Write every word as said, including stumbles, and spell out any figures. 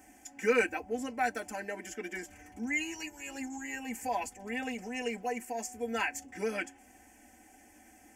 Good. That wasn't bad that time. Now we're just going to do this really, really, really fast. Really, really way faster than that. Good.